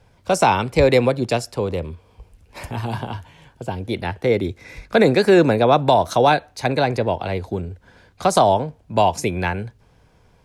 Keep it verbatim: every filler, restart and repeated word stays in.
ข้อสาม tell them what you just told them ภาษาอังกฤษนะเท่ดีข้อหนึ่งก็คือเหมือนกับว่าบอกเขาว่าฉันกำลังจะบอกอะไรคุณข้อสองบอกสิ่งนั้น